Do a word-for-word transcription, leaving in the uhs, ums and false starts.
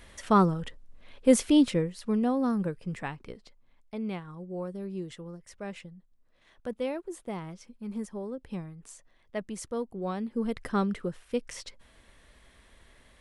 followed. His features were no longer contracted, and now wore their usual expression. But there was that in his whole appearance that bespoke one who had come to a fixed